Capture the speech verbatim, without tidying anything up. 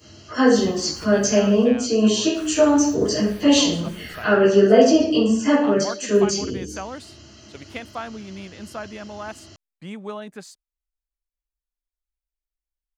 Questions pertaining to ship transport and fishing are regulated in separate treaties. So if you can't find what you need inside the M L S, be willing to